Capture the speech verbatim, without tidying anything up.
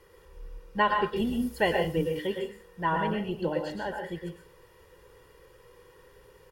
Nach Beginn des Zweiten Weltkriegs nahmen ihn die Deutschen als Kriegs